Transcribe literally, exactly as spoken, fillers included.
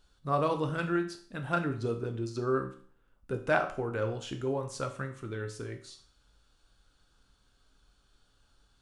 Not all the hundreds and hundreds of them deserved that that poor devil should go on suffering for their sakes.